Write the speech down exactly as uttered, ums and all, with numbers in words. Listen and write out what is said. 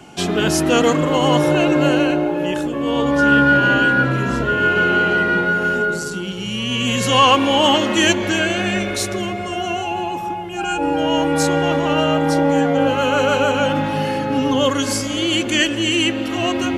Schwester Rochele, ich wollte mein gesehen. Sie sah mal, gedenkst du noch, mir ein Mann zum Hart gewähnt. Nur sie geliebt hat